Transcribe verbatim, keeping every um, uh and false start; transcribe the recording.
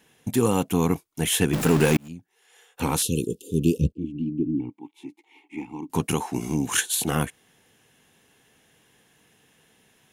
Ventilátor, než se vyprodají, hlásali obchody a každý, kdo měl pocit, že horko trochu hůř snáší.